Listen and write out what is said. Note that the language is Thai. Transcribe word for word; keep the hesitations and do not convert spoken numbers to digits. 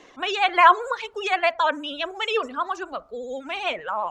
ไม่เย็นแล้วมึงให้กูเย็นอะไรตอนนี้มึงไม่ได้อยู่ในห้องประชุมกับกูไม่เห็นหรอก